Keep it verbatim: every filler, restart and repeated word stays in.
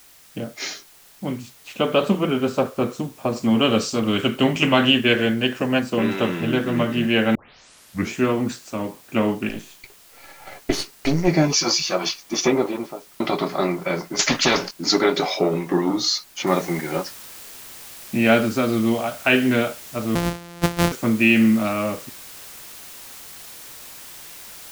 Ja. Und ich glaube, dazu würde das auch dazu passen, oder? Das, also ich glaube, dunkle Magie wäre Necromancer und ich glaube, hellere Magie wäre Beschwörungszauber, glaube ich. Ich bin mir gar nicht so sicher, aber ich, ich denke auf jeden Fall, kommt darauf an. Es gibt ja sogenannte Homebrews, schon mal davon gehört? Ja, das ist also so eigene, also von dem, äh,